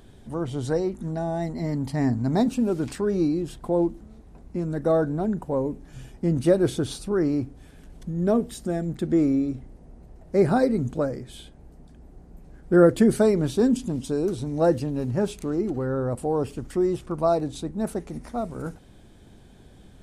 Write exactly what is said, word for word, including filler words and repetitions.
verses eight, nine, and ten. The mention of the trees, quote, in the garden, unquote, in Genesis three, notes them to be a hiding place. There are two famous instances in legend and history where a forest of trees provided significant cover.